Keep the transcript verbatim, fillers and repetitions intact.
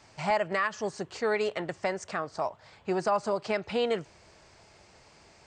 head of National Security and Defense Council. He was also a campaign advisor